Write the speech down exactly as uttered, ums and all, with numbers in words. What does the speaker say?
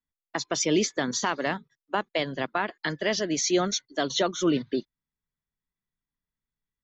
Especialista en sabre, va prendre part en tres edicions dels Jocs Olímpics.